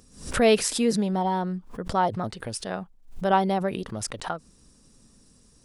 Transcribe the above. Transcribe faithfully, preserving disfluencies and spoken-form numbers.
"Pray excuse me, madame," replied Monte Cristo, "but I never eat mousquetables."